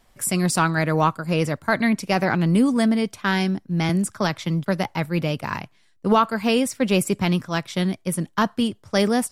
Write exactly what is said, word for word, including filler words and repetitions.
Singer-songwriter Walker Hayes are partnering together on a new limited-time men's collection for the everyday guy. The Walker Hayes for JCPenney collection is an upbeat playlist